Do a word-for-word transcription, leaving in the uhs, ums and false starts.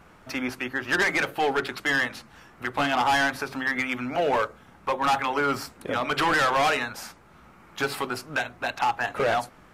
T V speakers. You're going to get a full, rich experience. If you're playing on a higher-end system, you're going to get even more, but we're not going to lose yeah. you know, a majority of our audience just for this that, that top end. Correct. You know?